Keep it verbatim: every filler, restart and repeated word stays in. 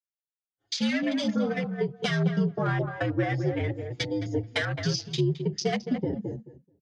Chairman is elected countywide by residents and is the county's chief executive.